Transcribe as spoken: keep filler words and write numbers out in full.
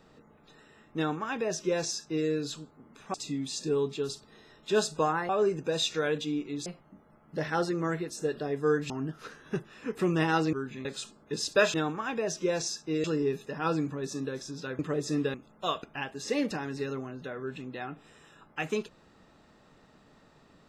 Now, my best guess is to still just just buy. Probably the best strategy is the housing markets that diverge from the housing index, especially. Now, my best guess is if the housing price index is diverging price index up at the same time as the other one is diverging down. I think